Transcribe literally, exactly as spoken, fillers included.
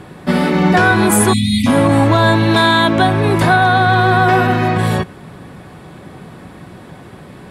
当所有万马奔腾。